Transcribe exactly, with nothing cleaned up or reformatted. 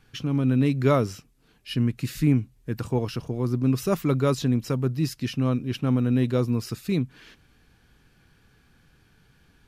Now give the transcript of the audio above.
ישנם ענני גז שמקיפים את החור השחור הזה. בנוסף לגז שנמצא בדיסק, ישנו, ישנם ענני גז נוספים.